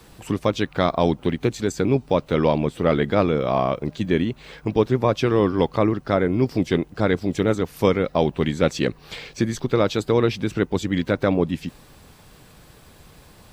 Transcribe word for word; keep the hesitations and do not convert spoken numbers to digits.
face ca autoritățile să nu poată lua măsura legală a închiderii împotriva acelor localuri care, nu funcțion- care funcționează fără autorizație. Se discută la această oră și despre posibilitatea modificării